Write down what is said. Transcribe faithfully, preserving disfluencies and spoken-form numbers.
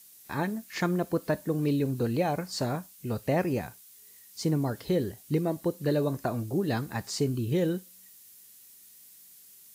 an siyamnapu't tatlong milyong dolyar sa loterya. Sina Mark Hill, limamput dalawang taong gulang, at Cindy Hill,